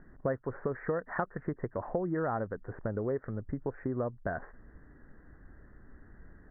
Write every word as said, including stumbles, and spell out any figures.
Life was so short, how could she take a whole year out of it to spend away from the people she loved best?